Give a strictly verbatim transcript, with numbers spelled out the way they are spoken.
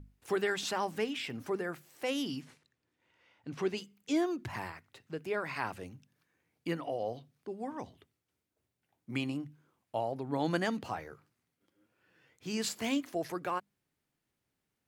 for their salvation, for their faith, and for the impact that they are having in all the world, meaning all the Roman Empire. He is thankful for God.